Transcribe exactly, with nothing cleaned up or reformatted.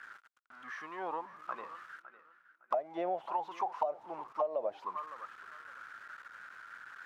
düşünüyorum. Hani ben Game of Thrones'a çok farklı umutlarla başladım.